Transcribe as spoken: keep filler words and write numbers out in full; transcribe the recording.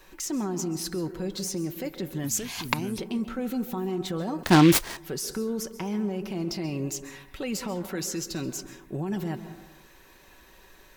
maximising school purchasing effectiveness and improving financial outcomes for schools and their canteens. Please hold for assistance. One of our